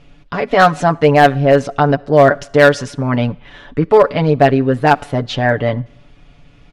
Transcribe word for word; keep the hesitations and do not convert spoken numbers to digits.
"I found something of his on the floor upstairs this morning, before anybody was up," said Sheridan.